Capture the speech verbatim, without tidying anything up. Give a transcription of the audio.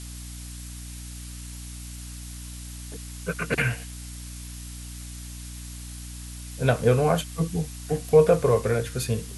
Não, eu não acho que foi por, por conta própria, né? Tipo assim,